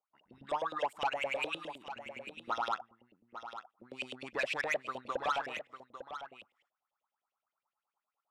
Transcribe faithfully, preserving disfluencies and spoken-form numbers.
Non lo farei, ma, ma mi, mi piacerebbe un domani, un domani